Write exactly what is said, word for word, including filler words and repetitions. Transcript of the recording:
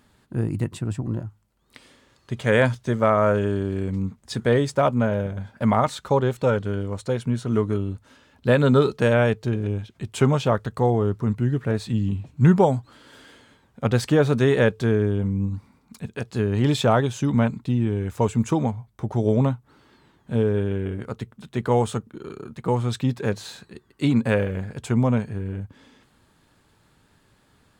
øh, i den situation der? Det kan jeg. Det var øh, tilbage i starten af, af marts, kort efter, at øh, vores statsminister lukkede landet ned. Der er et, øh, et tømmersjagt, der går øh, på en byggeplads i Nyborg. Og der sker så det, at, øh, at, at øh, hele sjakket, syv mand, de øh, får symptomer på corona. Øh, og det, det, går så, det går så skidt, at en af, af tømmerne øh,